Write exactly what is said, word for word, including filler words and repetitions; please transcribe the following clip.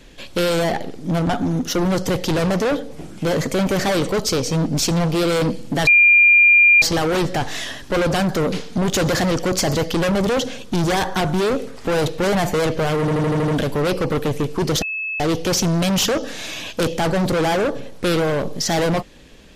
Eh, normal, son unos tres kilómetros, tienen que dejar el coche si, si no quieren darse la vuelta. Por lo tanto, muchos dejan el coche a tres kilómetros y ya a pie pues pueden acceder por algún recoveco, porque el circuito, sabéis que es inmenso, está controlado, pero sabemos